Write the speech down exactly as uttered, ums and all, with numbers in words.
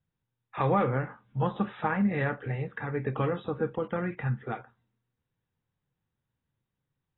However, most of Fine Air planes carry the colors of the Puerto Rican flag.